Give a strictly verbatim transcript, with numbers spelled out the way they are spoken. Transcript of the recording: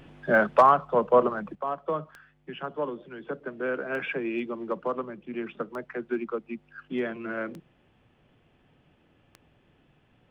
párttal, parlamenti párttal, és hát valószínű, hogy szeptember elsejéig, amíg a parlamenti ülésszak megkezdődik, addig ilyen